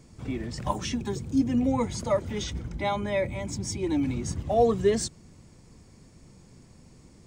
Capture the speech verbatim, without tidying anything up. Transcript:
feeders. Oh shoot, there's even more starfish down there and some sea anemones. All of this